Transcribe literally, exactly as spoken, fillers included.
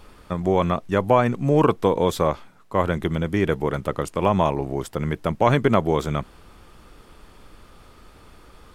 vuonna ja vain murto-osa kaksikymmentäviisi vuoden takaisista laman luvuista, nimittäin pahimpina vuosina